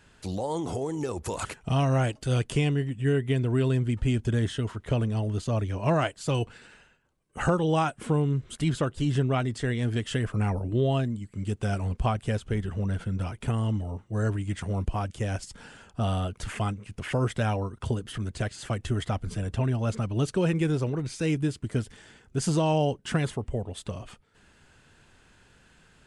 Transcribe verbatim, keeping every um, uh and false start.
Longhorn Notebook. All right, uh, Cam, you're, you're again the real M V P of today's show for culling all of this audio. All right, so heard a lot from Steve Sarkisian, Rodney Terry, and Vic Schaefer in hour one. You can get that on the podcast page at horn f m dot com or wherever you get your Horn podcasts uh, to find get the first hour clips from the Texas Fight Tour stop in San Antonio last night. But let's go ahead and get this. I wanted to save this because this is all transfer portal stuff.